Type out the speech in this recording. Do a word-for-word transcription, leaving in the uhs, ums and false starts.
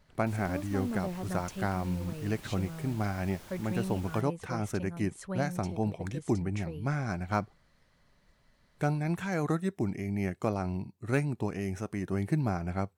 ปัญหาเดียวกับอุตสาหกรรมอิเล็กทรอนิกส์ขึ้นมาเนี่ยมันจะส่งผลกระทบทางเศรษฐกิจและสังคมของญี่ปุ่นเป็นอย่างมากนะครับดังนั้นค่ายรถญี่ปุ่นเองเนี่ยกำลังเร่งตัวเองสปีดตัวเองขึ้นมานะครับ